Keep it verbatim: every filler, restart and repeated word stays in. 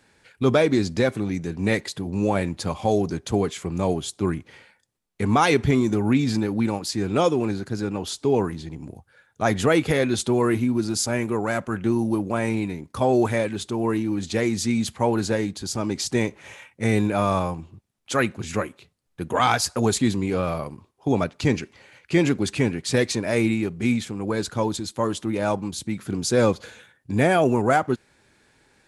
Lil Baby is definitely the next one to hold the torch from those three. In my opinion, the reason that we don't see another one is because there's no stories anymore. Like Drake had the story. He was a singer, rapper dude with Wayne, and Cole had the story. He was Jay-Z's protege to some extent. And um, Drake was Drake. The Grass, oh, excuse me, um, who am I? Kendrick. Kendrick was Kendrick. Section eighty, A Beast from the West Coast. His first three albums speak for themselves. Now when rappers